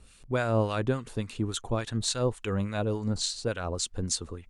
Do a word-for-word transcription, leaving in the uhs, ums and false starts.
"Well, I don't think he was quite himself during that illness," said Alice pensively.